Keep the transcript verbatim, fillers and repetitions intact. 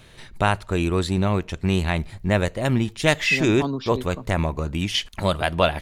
Pátkai Rozina, hogy csak néhány nevet említsek, sőt, ott vagy te magad is, Horváth Balázs